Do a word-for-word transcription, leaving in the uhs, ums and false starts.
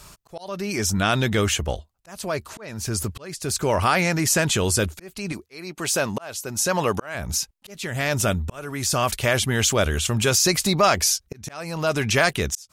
Quality is non-negotiable. That's why Quince is the place to score high-end essentials at fifty to eighty percent less than similar brands. Get your hands on buttery soft cashmere sweaters from just sixty bucks, Italian leather jackets,